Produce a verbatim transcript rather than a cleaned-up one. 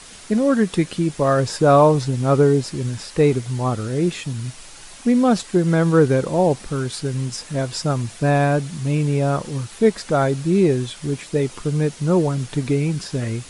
In order to keep ourselves and others in a state of moderation, we must remember that all persons have some fad, mania, or fixed ideas which they permit no one to gainsay.